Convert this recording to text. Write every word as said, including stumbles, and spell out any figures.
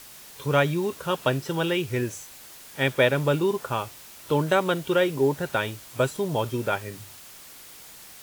थुराइयूर खां Panchamalai hills ऐं पेरम्बलूर खां तोंडामंतुराई ॻोठ ताईं बसूं मौजूदु आहिनि।